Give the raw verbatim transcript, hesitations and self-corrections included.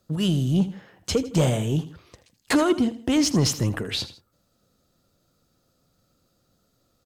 we today, good business thinkers,